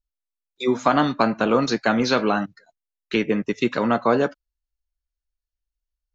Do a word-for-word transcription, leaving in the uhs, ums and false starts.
I ho fan amb pantalons i camisa blanca, que identifica una colla.